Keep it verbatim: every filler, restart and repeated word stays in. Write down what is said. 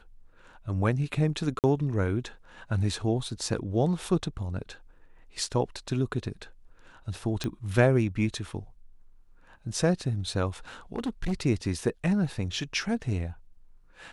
And when he came to the golden road, and his horse had set one foot upon it, he stopped to look at it, and thought it very beautiful, and said to himself, "What a pity it is that anything should tread here!